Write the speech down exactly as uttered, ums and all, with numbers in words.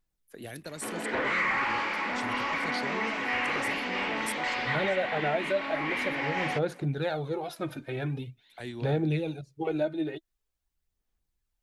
يعني انت بس بس عشان تتاخر شويه هتلاقي زحمه وناس ماشيه لا لا لا، انا عايز الحق المصيف عموما سواء اسكندريه او غيره اصلا في الايام دي، ايوه. الايام اللي هي الاسبوع اللي قبل العيد.